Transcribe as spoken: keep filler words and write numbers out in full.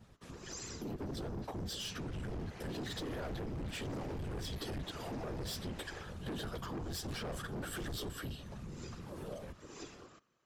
In seinem Kunststudium belegte er an der Münchener Universität Romanistik, Literaturwissenschaft und Philosophie.